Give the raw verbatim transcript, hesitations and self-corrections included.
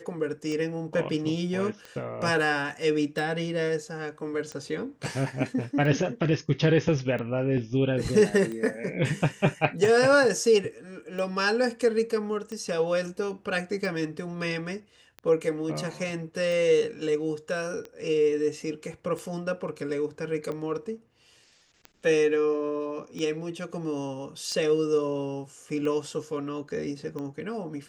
convertir en un pepinillo para evitar ir a esa conversación. Para, esa, para escuchar esas verdades duras de la vida. Yo debo decir, lo malo es que Rick and Morty se ha vuelto prácticamente un meme, porque mucha oh. gente le gusta eh, decir que es profunda porque le gusta Rick and Morty. Pero, y hay mucho como pseudo filósofo, ¿no? Que dice como que no, mi,